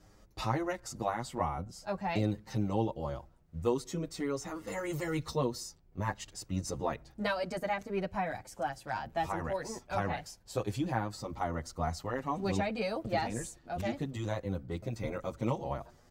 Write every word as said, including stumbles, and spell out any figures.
Pyrex glass rods okay. in canola oil. Those two materials have very, very close matched speeds of light. Now, it, does it have to be the Pyrex glass rod? That's Pyrex, important? Pyrex. Okay. So if you have some Pyrex glassware at home, which I do, yes. Okay. You could do that in a big container of canola oil.